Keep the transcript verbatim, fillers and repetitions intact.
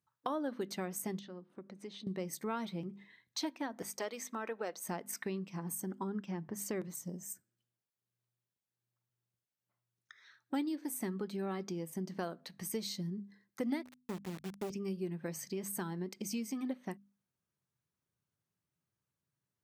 all of which are essential for position-based writing, check out the Study Smarter website screencasts and on-campus services. When you've assembled your ideas and developed a position, the next step in completing a university assignment is using an effective